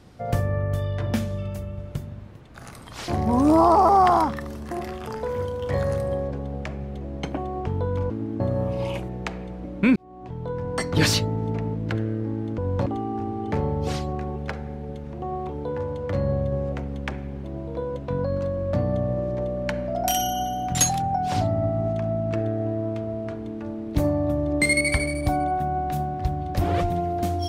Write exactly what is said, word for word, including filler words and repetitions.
우와! 응. 요시.